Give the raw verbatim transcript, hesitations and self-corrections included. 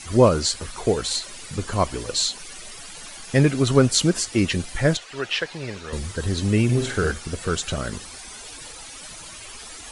was, of course, the Cobulus. And it was when Smith's agent passed through a checking-in room that his name was heard for the first time.